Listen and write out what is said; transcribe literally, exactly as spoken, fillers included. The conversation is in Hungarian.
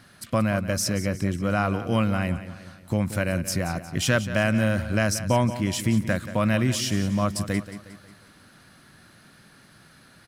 panelbeszélgetésből álló online konferenciát. És ebben lesz banki és fintech panel is. Marci, te itt